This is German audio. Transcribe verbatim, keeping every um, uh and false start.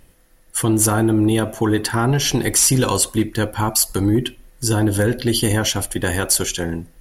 Von seinem neapolitanischen Exil aus blieb der Papst bemüht, seine weltliche Herrschaft wiederherzustellen.